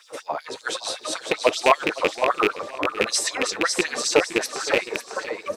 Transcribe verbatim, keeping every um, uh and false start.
flies versus something much larger, much larger, and as soon as it reaches its substance to say,